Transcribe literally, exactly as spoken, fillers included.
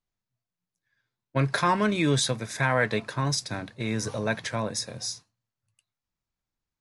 One common use of the Faraday constant is electrolysis.